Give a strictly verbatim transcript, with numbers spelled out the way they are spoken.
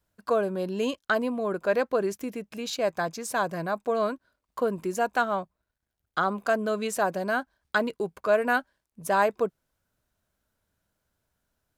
कळमेल्लीं आनी मोडकरे परिस्थितींतलीं शेताचीं साधनां पळोवन खंती जातां हांव. आमकां नवीं साधनां आनी उपकरणां जाय पड